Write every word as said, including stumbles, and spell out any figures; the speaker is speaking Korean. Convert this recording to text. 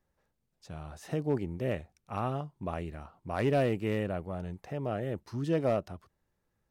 자, 세 곡인데 아, 마이라, 마이라에게 라고 하는 테마에 부제가 다